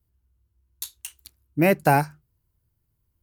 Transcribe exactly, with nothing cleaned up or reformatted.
mẹ́ta